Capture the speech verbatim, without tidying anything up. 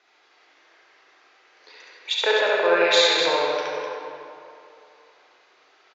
Что такое шезлонг?